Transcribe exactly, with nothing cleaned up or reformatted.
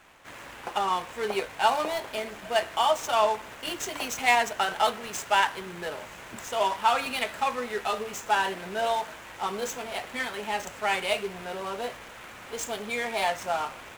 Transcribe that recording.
um, for the element, and but also each of these has an ugly spot in the middle. So how are you going to cover your ugly spot in the middle? Um, this one ha apparently has a fried egg in the middle of it. This one here has uh,